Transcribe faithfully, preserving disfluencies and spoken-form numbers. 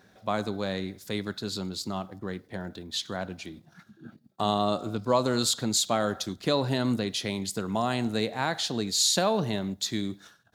By the way, favoritism is not a great parenting strategy. Uh, the brothers conspire to kill him. They change their mind. They actually sell him to